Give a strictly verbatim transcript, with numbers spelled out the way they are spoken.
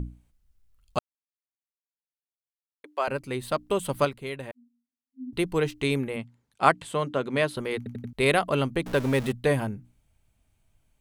ਭਾਰਤ ਲਈ ਸਭ ਤੋਂ ਸਫ਼ਲ ਖੇਡ ਹੈ। ਭਾਰਤੀ ਪੁਰਸ਼ ਟੀਮ ਨੇ ਅੱਠ ਸੋਨ ਤਗਮਿਆਂ ਸਮੇਤ ਤੇਰਾਂ ਓਲੰਪਿਕ ਤਗਮੇ ਜਿੱਤੇ ਹਨ।